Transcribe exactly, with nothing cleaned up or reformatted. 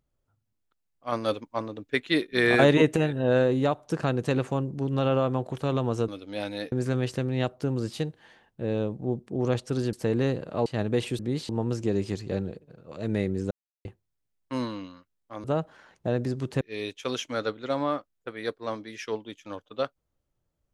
Anladım, anladım. Peki e, bu Ayrıyeten e, yaptık, hani telefon bunlara rağmen kurtarılamasa da anladım. Yani temizleme işlemini yaptığımız için e, bu uğraştırıcı bir T L al, yani beş yüz bir iş bulmamız gerekir yani, emeğimizden hmm, anladım. da yani biz bu E, çalışmayabilir ama tabii yapılan bir iş olduğu için ortada.